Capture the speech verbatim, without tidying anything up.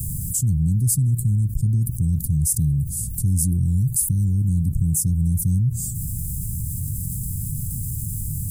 Mendocino County Public Broadcasting, K Z Y X, Philo ninety point seven F M.